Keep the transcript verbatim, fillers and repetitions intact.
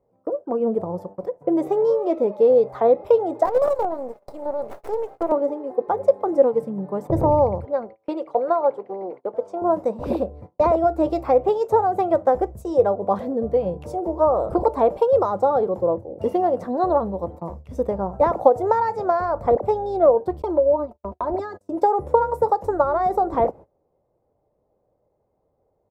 막 이런 게 나왔었거든? 근데 생긴 게 되게 달팽이 잘라놓은 느낌으로 미끌미끌하게 생기고 반질반질하게 생긴 거야. 그래서 그냥 괜히 겁나가지고 옆에 친구한테 야 이거 되게 달팽이처럼 생겼다 그치? 라고 말했는데 친구가 그거 달팽이 맞아 이러더라고. 내 생각에 장난으로 한 것 같아. 그래서 내가 야 거짓말하지 마 달팽이를 어떻게 먹어 하니까 아니야 진짜로 프랑스 같은 나라에선 달